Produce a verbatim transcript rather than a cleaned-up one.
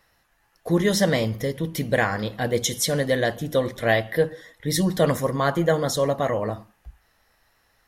Curiosamente tutti i brani, ad eccezione della title track, risultano formati da una sola parola.